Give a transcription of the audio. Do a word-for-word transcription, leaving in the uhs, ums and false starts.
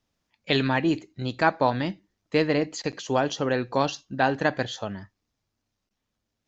El marit ni cap home té dret sexual sobre el cos d'altra persona.